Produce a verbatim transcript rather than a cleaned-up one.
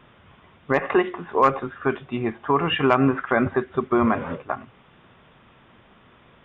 Westlich des Ortes führt die historische Landesgrenze zu Böhmen entlang.